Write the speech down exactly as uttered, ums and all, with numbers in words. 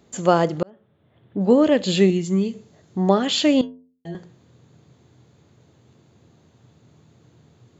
Свадьба, город жизни, Маша и Нина.